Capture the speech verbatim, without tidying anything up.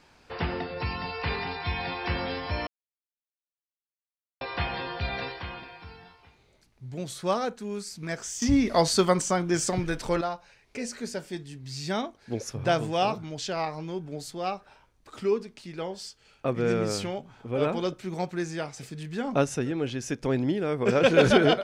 Bonsoir à tous, merci en ce vingt-cinq décembre d'être là. Qu'est-ce que ça fait du bien d'avoir mon cher Arnaud, bonsoir, Claude qui lance ah une bah, émission voilà. euh, pour notre plus grand plaisir. Ça fait du bien. Ah ça y est, moi j'ai sept ans et demi là, voilà. je, je,